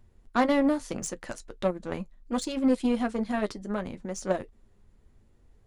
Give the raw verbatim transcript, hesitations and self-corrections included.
"I know nothing," said Cuthbert doggedly, "not even if you have inherited the money of Miss Loach."